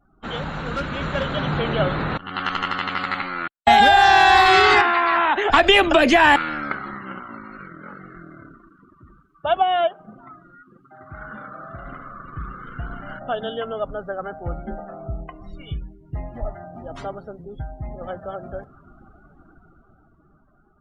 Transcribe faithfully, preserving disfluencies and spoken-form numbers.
अभी मजा है। Bye bye. फाइनली हम लोग अपना जगह में पहुंच गए। अपना पसंद थी भाई का हंटर।